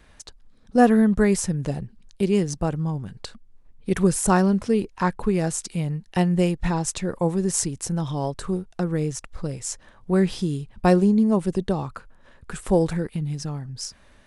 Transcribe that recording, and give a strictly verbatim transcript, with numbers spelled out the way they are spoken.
Let her embrace him then. It is but a moment. It was silently acquiesced in, and they passed her over the seats in the hall to a raised place, where he, by leaning over the dock, could fold her in his arms.